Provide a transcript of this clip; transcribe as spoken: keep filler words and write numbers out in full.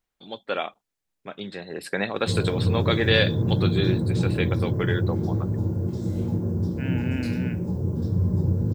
思ったら、まあいいんじゃないですかね。私たちもそのおかげでもっと充実した生活を送れると思うので。うんうんうん。